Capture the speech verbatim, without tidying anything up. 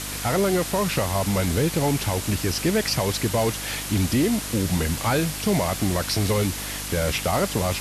Erlanger Forscher haben ein weltraumtaugliches Gewächshaus gebaut, in dem oben im All Tomaten wachsen sollen. Der Start war